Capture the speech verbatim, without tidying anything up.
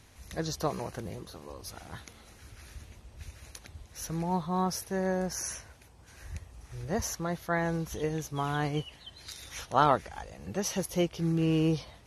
I just don't know what the names of those are. Some more hostas. And this, my friends, is my flower garden. This has taken me